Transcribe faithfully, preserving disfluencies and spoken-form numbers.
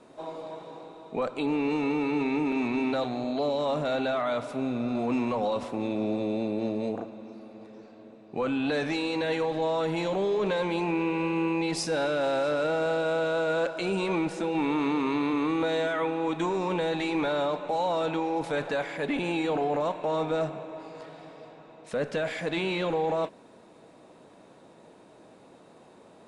وإن الله لعفو غفور والذين يظاهرون من نسائهم ثم يعودون لما قالوا فتحرير رقبة فتحرير رقبة